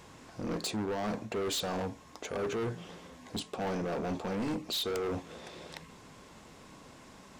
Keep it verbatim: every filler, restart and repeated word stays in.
And my two watt Duracell charger is pulling about one point eight, so